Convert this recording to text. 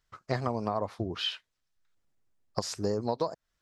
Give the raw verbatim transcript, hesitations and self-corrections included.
احنا ما نعرفوش. اصل الموضوع